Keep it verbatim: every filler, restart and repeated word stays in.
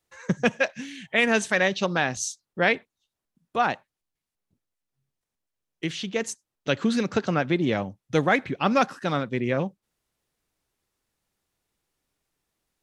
and has financial mess, right? But if she gets, like, who's going to click on that video? The right people. I'm not clicking on that video.